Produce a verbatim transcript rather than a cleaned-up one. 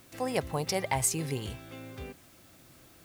fully appointed S U V.